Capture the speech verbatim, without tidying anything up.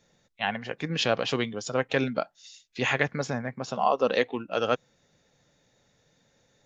يعني مش اكيد مش هبقى شوبينج، بس انا بتكلم بقى في حاجات مثلا هناك مثلا اقدر اكل اتغدى